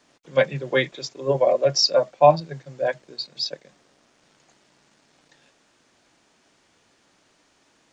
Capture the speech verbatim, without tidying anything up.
you might need to wait just a little while. Let's uh, pause it and come back to this in a second.